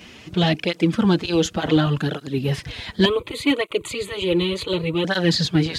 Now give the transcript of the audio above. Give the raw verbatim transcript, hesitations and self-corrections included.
Aquest informatiu us parla Olga Rodríguez. La notícia d'aquest sis de gener és l'arribada de ses majestats